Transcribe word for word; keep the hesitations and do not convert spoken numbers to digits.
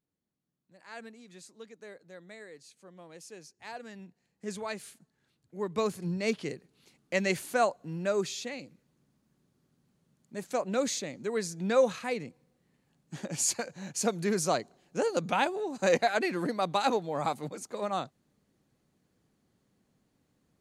And then Adam and Eve, just look at their, their marriage for a moment. It says Adam and his wife were both naked, and they felt no shame. They felt no shame. There was no hiding. Some dude's like, is that in the Bible? I need to read my Bible more often. What's going on?